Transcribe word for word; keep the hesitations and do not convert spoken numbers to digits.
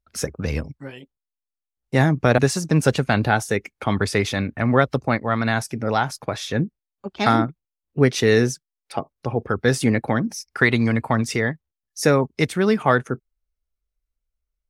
toxic veil. Right. Yeah, but this has been such a fantastic conversation. And we're at the point where I'm going to ask you the last question. Okay. Uh, which is t- the whole purpose, unicorns, creating unicorns here. So it's really hard for